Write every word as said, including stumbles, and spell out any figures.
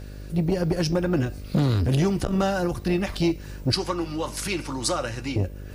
ليبيا باجمل منها. مم. اليوم ثم وقت اللي نحكي نشوف انه موظفين في الوزاره هذه